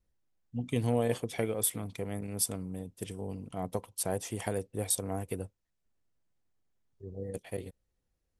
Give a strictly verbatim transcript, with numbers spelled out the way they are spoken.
ممكن هو ياخد حاجة أصلا كمان مثلا من التليفون، أعتقد ساعات في حالات بيحصل معاها كده، يغير حاجة.